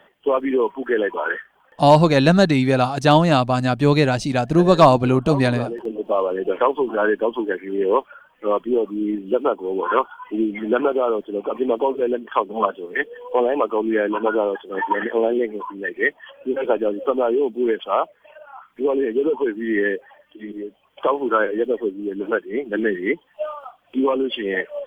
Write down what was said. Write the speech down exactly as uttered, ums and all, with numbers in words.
သွားပြီးတော့ပို့ခဲ့လိုက်ပါတယ်အော်ဟုတ်ကဲ့လက်မှတ်တွေကြီးပဲလားအကြောင်းအရာဘာညာပြောခဲ့တာရှိလားသူတို့ဘက်ကရောဘယ်လိုတုံ့ပြန်လဲပါပါလေတောင်းဆိုကြတယ်တောင်းဆိုကြကြီးရောပြီးတော့ဒီလက်မှတ်ကိုပေါ့နော်ဒီလက်မှတ်ကတော့ကျွန်တော်အပြင်မှာကောက်တဲ့လက်မှတ်ထောက်သုံးပါဆိုရင် online မှာကောက်လို့ရတဲ့လက်မှတ်ကတော့ကျွန်တော်ဒီ online link ကိုပြီးလိုက်တယ်ဒီအခါကျတော့စံနာရုံးကိုပို့ရစာဒီလိုလေရုပ်သက်ဖွဲ့ပြီးရဲ့ဒီတောင်းဆိုကြတဲ့ရုပ်သက်ဖွဲ့ပြီးရဲ့လက်မှတ်တွေလက်မှတ်တွေပြီးသွားလို့ရှိရင်